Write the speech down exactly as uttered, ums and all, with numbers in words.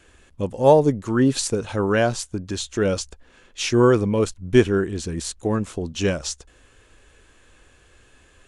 Of all the griefs that harass the distressed, sure the most bitter is a scornful jest.